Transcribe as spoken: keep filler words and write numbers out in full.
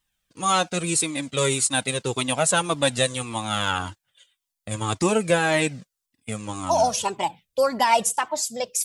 mga tourism employees na tinutukoy nyo, kasama ba dyan yung mga, yung mga tour guide, yung mga... Oo, syempre. Tour guides, tapos